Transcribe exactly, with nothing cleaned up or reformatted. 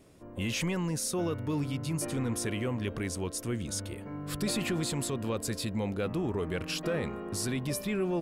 Ячменный солод был единственным сырьем для производства виски. В тысяча восемьсот двадцать седьмом году Роберт Штайн зарегистрировал